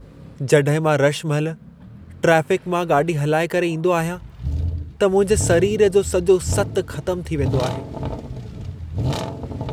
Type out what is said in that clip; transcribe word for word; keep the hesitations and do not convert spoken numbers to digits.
जॾहिं मां रश महिल ट्रैफ़िक मां गाॾी हलाए करे ईंदो आहियां, त मुंहिंजे सरीर जो सॼो सतु ख़तमु थी वेंदो आहे।